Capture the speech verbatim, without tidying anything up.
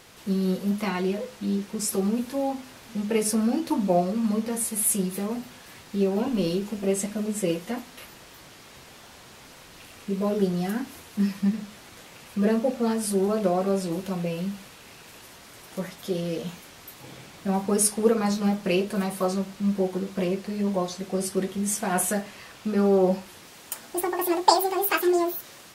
em Itália e custou muito, um preço muito bom, muito acessível. E eu amei, comprei essa camiseta de bolinha, branco com azul, adoro azul também, porque é uma cor escura, mas não é preto, né, foge um pouco do preto, e eu gosto de cor escura que disfarça o meu... Eu estou um pouco acima do peso, então disfarça minhas